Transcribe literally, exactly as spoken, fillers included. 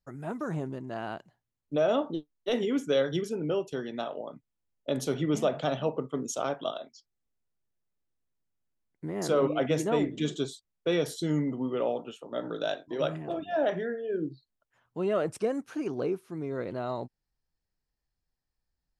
remember him in that. No? Yeah, he was there. He was in the military in that one. And so he was, yeah. like, kind of helping from the sidelines. Man. So you, I guess you know, they just, just they assumed we would all just remember that and be like, man. oh, yeah, here he is. Well, you know, it's getting pretty late for me right now.